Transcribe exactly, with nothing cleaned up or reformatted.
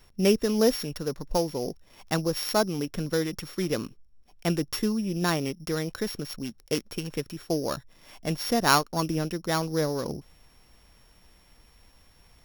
Nathan listened to the proposal and was suddenly converted to freedom, and the two united during Christmas week, eighteen fifty-four, and set out on the Underground Railroad.